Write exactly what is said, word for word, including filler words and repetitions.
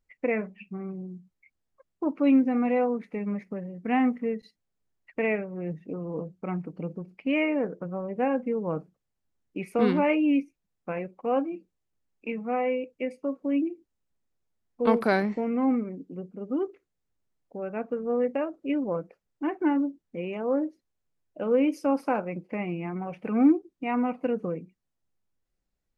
escreves um, polvinhos amarelos, tem umas coisas brancas, escreves o, pronto, o produto que é, a validade e o lote. E só hum. vai isso, vai o código e vai esse papelinho com, okay. com o nome do produto, com a data de validade e o lote. Mais nada. E elas ali só sabem que tem a amostra um e a amostra dois.